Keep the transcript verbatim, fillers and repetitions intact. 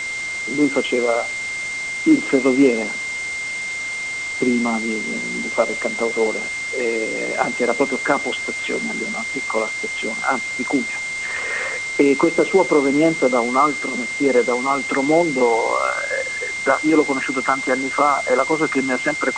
lui faceva il ferroviere prima di, di fare il cantautore, eh, anzi era proprio capostazione a una piccola stazione, anzi di Cuneo, e questa sua provenienza da un altro mestiere, da un altro mondo, eh, da, io l'ho conosciuto tanti anni fa, e la cosa che mi ha sempre